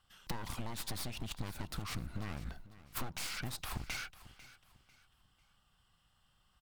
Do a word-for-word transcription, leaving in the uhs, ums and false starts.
Doch lässt es sich nicht mehr vertuschen, nein, futsch ist futsch.